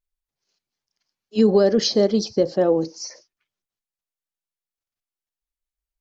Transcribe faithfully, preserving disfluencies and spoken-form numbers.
Yugar ucerrig tafawet.